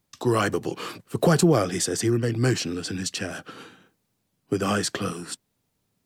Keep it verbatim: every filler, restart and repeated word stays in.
indescribable. For quite a while, he says, he remained motionless in his chair, with eyes closed.